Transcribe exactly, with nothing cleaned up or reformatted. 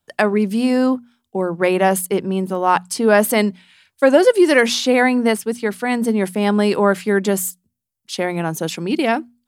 a review or rate us. It means a lot to us. And for those of you that are sharing this with your friends and your family, or if you're just sharing it on social media,